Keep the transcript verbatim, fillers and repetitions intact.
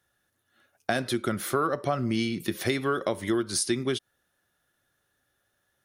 and to confer upon me the favour of your distinguished